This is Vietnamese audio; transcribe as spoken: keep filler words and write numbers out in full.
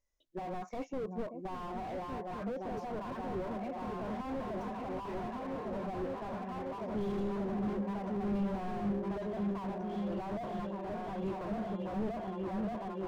là nó sẽ phụ thuộc vào gọi là là cái phần trăm là chủ yếu là ép còn hai mươi phần trăm còn lại là hai mươi phần trăm còn hai mươi thì lần lần học thì lao động là vì có một số lượng thì lao động là